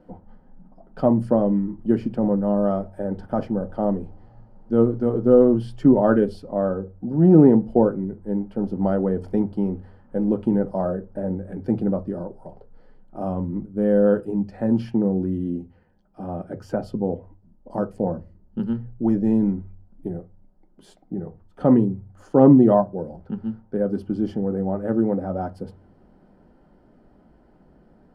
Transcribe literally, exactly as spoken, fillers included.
come from Yoshitomo Nara and Takashi Murakami. The, the, those two artists are really important in terms of my way of thinking and looking at art and, and thinking about the art world. Um, they're intentionally uh, accessible art form mm-hmm. within, you know, you know, coming from the art world. Mm-hmm. They have this position where they want everyone to have access